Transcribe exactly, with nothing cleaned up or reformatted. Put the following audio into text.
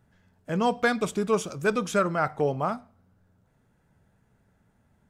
Ενώ ο πέμπτος τίτλος δεν τον ξέρουμε ακόμα.